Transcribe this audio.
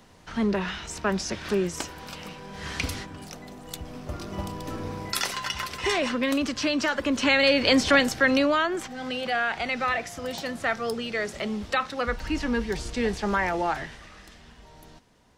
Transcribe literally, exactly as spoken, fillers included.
Linda, sponge stick, please. Okay, we're gonna need to change out the contaminated instruments for new ones. We'll need an antibiotic solution, several liters. And Doctor Weber, please remove your students from my O R.